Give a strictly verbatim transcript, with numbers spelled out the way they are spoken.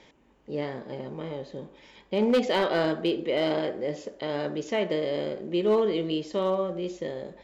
ya ya mine also. Then next uh uh be uh there's uh beside the below we saw this uh